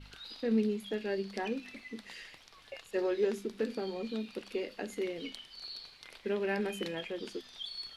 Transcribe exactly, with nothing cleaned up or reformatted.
feminista radical. Se volvió súper famosa porque hace programas en las redes sociales